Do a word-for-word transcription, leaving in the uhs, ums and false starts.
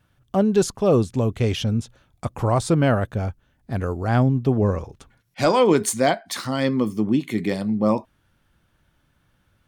undisclosed locations across America and around the world. Hello, it's that time of the week again. Well,